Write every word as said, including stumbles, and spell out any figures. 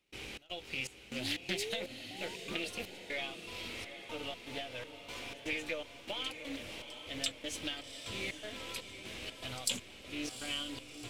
metal piece that I managed to figure out, put it all together. These go on the bottom, and then this mount here, and I'll put these around